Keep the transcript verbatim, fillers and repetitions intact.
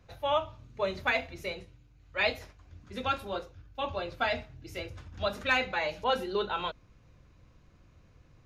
four point five percent, right, is equal to what? four point five percent multiplied by what's the load amount?